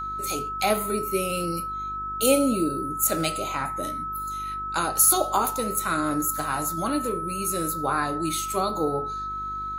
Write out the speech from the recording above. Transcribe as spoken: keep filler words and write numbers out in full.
take everything in you to make it happen. Uh, so oftentimes, guys, one of the reasons why we struggle